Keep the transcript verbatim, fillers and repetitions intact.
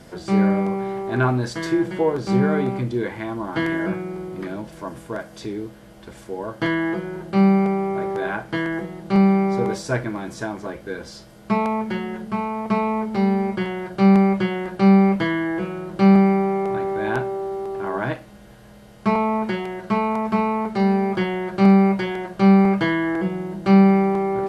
zero. And on this two four zero, you can do a hammer on here, you know, from fret two to four, like that. So the second line sounds like this.